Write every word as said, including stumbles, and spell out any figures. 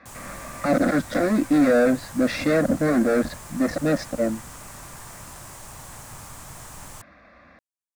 After three years, the shareholders dismissed him.